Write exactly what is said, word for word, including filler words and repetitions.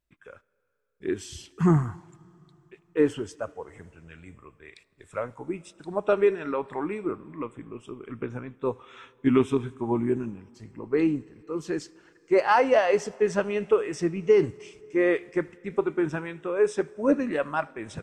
Es, eso está, por ejemplo, en el libro de, de Frankovich, como también en el otro libro, ¿no? Lo filosof- el pensamiento filosófico boliviano en el siglo veinte. Entonces, que haya ese pensamiento es evidente. ¿Qué, qué tipo de pensamiento es? Se puede llamar pensamiento